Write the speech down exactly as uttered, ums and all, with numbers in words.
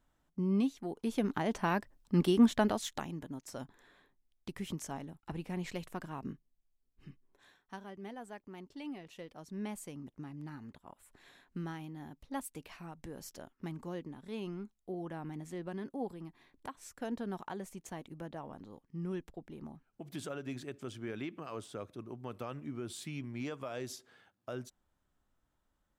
Nicht, wo ich im Alltag einen Gegenstand aus Stein benutze. Die Küchenzeile, aber die kann ich schlecht vergraben. Hm. Harald Meller sagt, mein Klingelschild aus Messing mit meinem Namen drauf. Meine Plastikhaarbürste, mein goldener Ring oder meine silbernen Ohrringe. Das könnte noch alles die Zeit überdauern, so null Problemo. Ob das allerdings etwas über ihr Leben aussagt und ob man dann über sie mehr weiß als